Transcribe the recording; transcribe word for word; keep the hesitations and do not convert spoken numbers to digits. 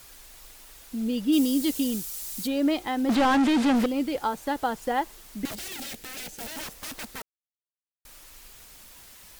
मिगी निं जकीन जे में ऐमज़ान दे जंगलें दे आस्सै पास्सै बिजली दे तारें सफर आस्तै तुप्पा।